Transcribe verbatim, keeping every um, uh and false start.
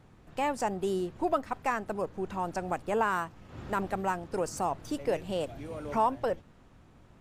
แก้วจันดีผู้บังคับการตำรวจภูธรจังหวัดยะลานำกำลังตรวจสอบที่เกิดเหตุพร้อมเปิด